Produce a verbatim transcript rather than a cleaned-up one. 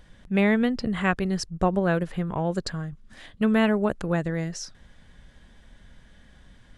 Merriment and happiness bubble out of him all the time, no matter what the weather is.